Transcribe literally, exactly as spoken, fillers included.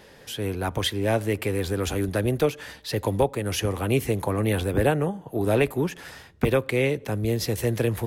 La posibilidad de que desde los ayuntamientos se convoquen o se organicen colonias de verano, udalekus, pero que también se centren